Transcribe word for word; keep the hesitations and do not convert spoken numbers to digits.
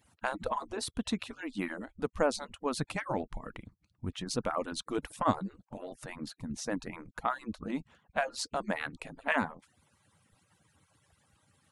and on this particular year the present was a carol party, which is about as good fun, all things consenting kindly, as a man can have.